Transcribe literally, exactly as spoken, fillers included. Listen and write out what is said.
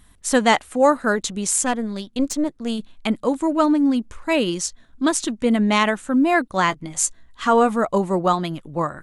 so that for her to be suddenly, intimately, and overwhelmingly praised must have been a matter for mere gladness, however overwhelming it were.